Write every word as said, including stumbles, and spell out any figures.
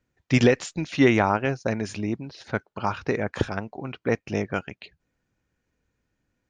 Die letzten vier Jahre seines Lebens verbrachte er krank und bettlägerig.